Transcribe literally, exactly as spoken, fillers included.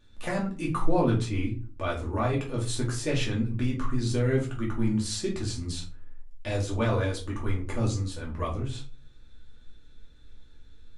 Can equality by the right of succession be preserved between citizens as well as between cousins and brothers?